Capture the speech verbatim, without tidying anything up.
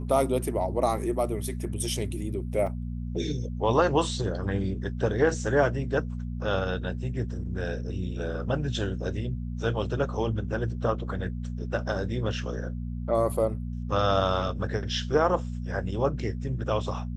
بتاعك دلوقتي بقى عباره عن ايه بعد ما مسكت البوزيشن الجديد وبتاع؟ والله بص، يعني الترقية السريعة دي جت آه نتيجة ال- المانجر القديم، زي ما قلت لك هو المنتاليتي بتاعته كانت دقة قديمة شوية. اه فاهم. فما كانش بيعرف يعني يوجه التيم بتاعه صح.